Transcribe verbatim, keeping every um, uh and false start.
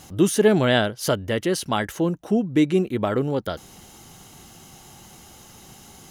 दुसरें म्हळ्यार सद्याचे स्मार्टफोन खूब बेगीन इबाडून वतात.